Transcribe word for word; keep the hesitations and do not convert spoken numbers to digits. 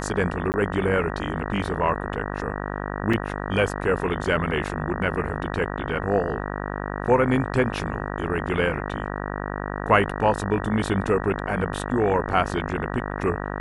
accidental irregularity in a piece of architecture, which less careful examination would never have detected at all, for an intentional irregularity, quite possible to misinterpret an obscure passage in a picture